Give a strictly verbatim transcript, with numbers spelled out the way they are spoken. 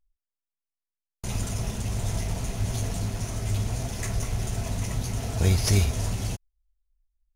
Wait, see.